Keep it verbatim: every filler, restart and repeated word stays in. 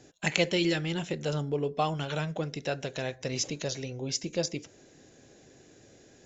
Aquest aïllament ha fet desenvolupar una gran quantitat de característiques lingüístiques diferents.